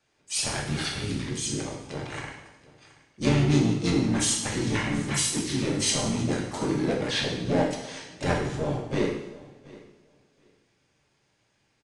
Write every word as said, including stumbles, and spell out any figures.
شرطی خیلی زیاد داره. یعنی این مسئله همبستگی انسانی در کل بشریت در واقع